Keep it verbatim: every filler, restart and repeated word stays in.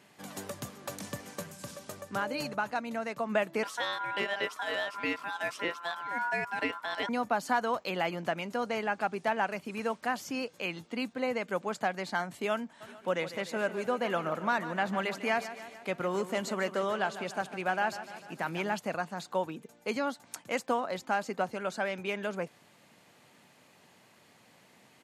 Madrid va camino de convertirse. El año pasado, el Ayuntamiento de la capital ha recibido casi el triple de propuestas de sanción por exceso de ruido de lo normal, unas molestias que producen sobre todo las fiestas privadas y también las terrazas COVID. Ellos, esto, esta situación lo saben bien los vecinos.